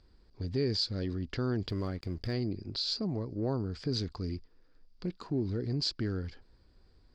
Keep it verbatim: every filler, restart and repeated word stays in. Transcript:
With this, I returned to my companions, somewhat warmer physically, but cooler in spirit.